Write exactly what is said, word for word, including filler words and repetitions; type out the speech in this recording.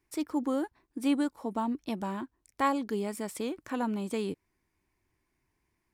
गासैखौबो जेबो खबाम एबा ताल गैयाजासे खालामनाय जायो।